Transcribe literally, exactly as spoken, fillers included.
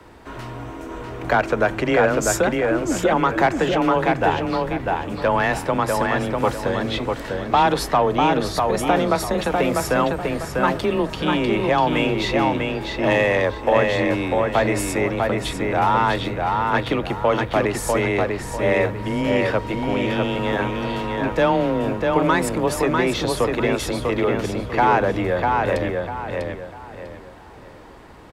Carta da criança, carta da criança que é uma carta de, uma novidade. Carta de novidade. Então esta é uma, então, semana, esta importante é uma semana importante para os taurinos, para os taurinos prestarem bastante, prestarem atenção, bastante atenção naquilo que naquilo realmente, que realmente é, pode, é, pode parecer infantilidade, naquilo que pode naquilo parecer, que pode parecer é, birra, é, picuinha. Então, então, por mais que você deixe a sua criança interior brincar, Aria,